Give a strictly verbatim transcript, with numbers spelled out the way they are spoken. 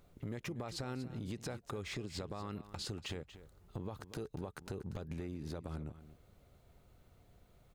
مےٚ چھُ باسان ییٖژاہ کٲشِر زبان اصل چھےٚ وقتہٕ وقتہٕ بدلے زبانہٕ